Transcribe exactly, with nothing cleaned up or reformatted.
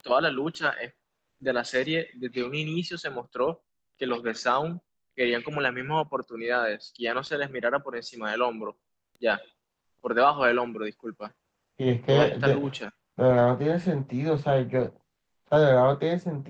toda la lucha de la serie, desde un inicio se mostró que los de Sound querían como las mismas oportunidades, que ya no se les mirara por encima del hombro, ya, por debajo del hombro, disculpa. Y es que toda esta de, lucha. De verdad no tiene sentido, o sea, yo, o sea, de verdad no tiene sentido.